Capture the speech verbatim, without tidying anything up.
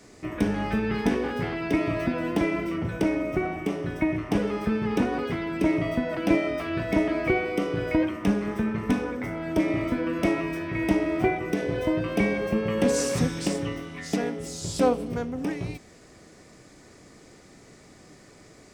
Of memory.